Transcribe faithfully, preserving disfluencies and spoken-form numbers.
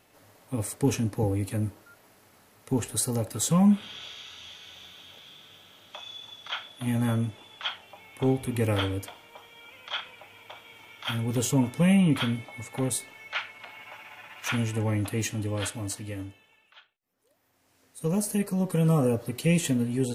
of push and pull. You can push to select a song and then pull to get out of it. And with the song playing, you can of course change the orientation of the device once again. So let's take a look at another application that uses